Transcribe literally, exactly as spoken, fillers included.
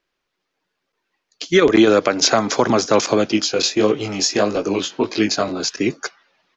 Qui hauria de pensar en formes d'alfabetització inicial d'adults utilitzant les TIC?